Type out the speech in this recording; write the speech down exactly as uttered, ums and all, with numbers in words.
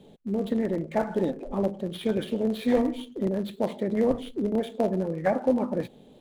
no generen cap dret a l'obtenció de subvencions en anys posteriors i no es poden al·legar com a present.